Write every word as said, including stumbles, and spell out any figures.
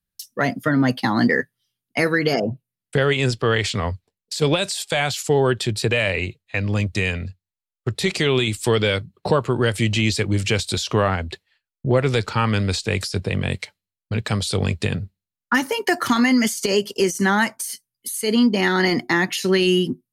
right in front of my calendar every day. Very inspirational. So let's fast forward to today and LinkedIn, particularly for the corporate refugees that we've just described. What are the common mistakes that they make when it comes to LinkedIn? I think the common mistake is not sitting down and actually